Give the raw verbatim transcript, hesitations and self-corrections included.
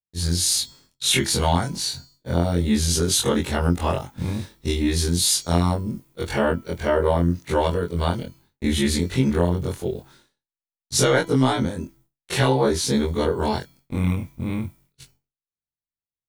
uses Strix and irons, uh, uses a Scotty Cameron putter. Mm. He uses um, a, parad- a Paradigm driver at the moment. He was using a pin driver before. So at the moment, Callaway seem to have got it right. Mm. Mm.